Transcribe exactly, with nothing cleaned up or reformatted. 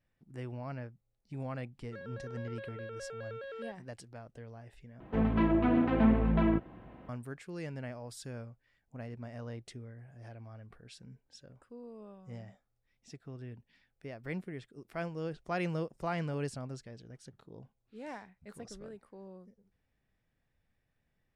they want to, you want to get into the nitty gritty with someone yeah. that's about their life, you know. On virtually, and then I also, when I did my L A tour, I had him on in person. So cool. Yeah, he's a cool dude. But yeah, Brain Food is cool. Flying Lotus, Flying, Lo- Flying Lotus, and all those guys are like so cool. Yeah, it's cool like spot. A really cool